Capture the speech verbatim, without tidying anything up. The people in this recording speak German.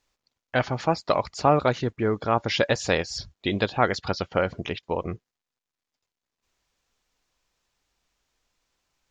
Er verfasste auch zahlreiche biographische Essays, die in der Tagespresse veröffentlicht wurden.